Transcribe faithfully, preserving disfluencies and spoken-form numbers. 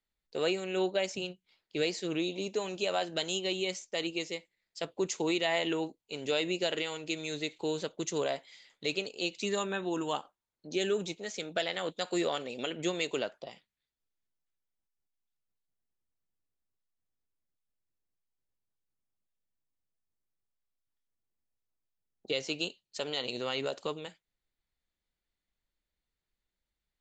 तो वही उन लोगों का सीन कि भाई सुरीली तो उनकी आवाज बनी गई है इस तरीके से, सब कुछ हो ही रहा है, लोग एंजॉय भी कर रहे हैं उनके म्यूजिक को, सब कुछ हो रहा है। लेकिन एक चीज और मैं बोलूंगा, ये लोग जितने सिंपल है ना उतना कोई और नहीं, मतलब जो मेरे को लगता है। जैसे कि समझा नहीं कि तुम्हारी बात को अब मैं।